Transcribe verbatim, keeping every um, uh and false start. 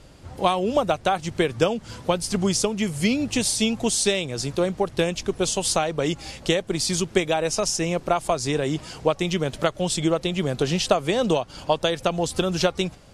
A uma da tarde, perdão, com a distribuição de vinte e cinco senhas. Então é importante que o pessoal saiba aí que é preciso pegar essa senha para fazer aí o atendimento, para conseguir o atendimento. A gente está vendo, ó, o Altair está mostrando, já tem